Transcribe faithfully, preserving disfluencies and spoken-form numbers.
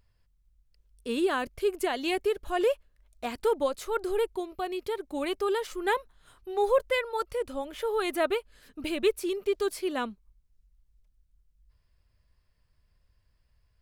এই আর্থিক জালিয়াতির ফলে এত বছর ধরে কোম্পানিটার গড়ে তোলা সুনাম মুহূর্তের মধ্যে ধ্বংস হয়ে যাবে ভেবে চিন্তিত ছিলাম।